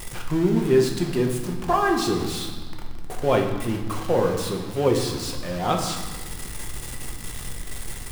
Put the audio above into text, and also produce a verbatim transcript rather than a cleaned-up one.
Who is to give the prizes? Quite a chorus of voices asked.